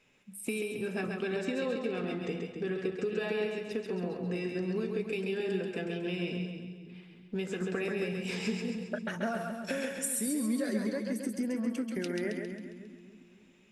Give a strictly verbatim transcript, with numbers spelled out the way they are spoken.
Sí, o sea, pero ha sido últimamente, pero que tú lo hayas hecho como desde muy pequeño es lo que a mí me, me sorprende. Sí, mira, y mira que esto tiene mucho que ver